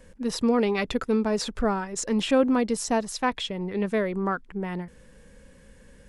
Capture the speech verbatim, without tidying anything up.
This morning I took them by surprise and showed my dissatisfaction in a very marked manner.